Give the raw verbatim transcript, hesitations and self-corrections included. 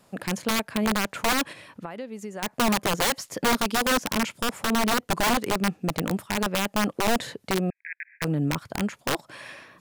Kanzlerkandidat Trull. Weide, wie Sie sagten, hat ja selbst einen Regierungsanspruch formuliert, begründet eben mit den Umfragewerten und dem Machtanspruch.